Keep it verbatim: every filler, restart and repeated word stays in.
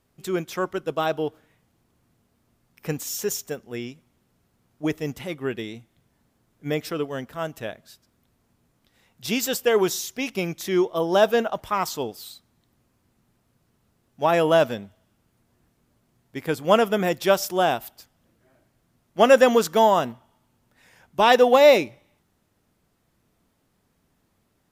to interpret the Bible consistently with integrity, make sure that we're in context. Jesus there was speaking to eleven apostles. Why eleven? Because one of them had just left. One of them was gone. By the way,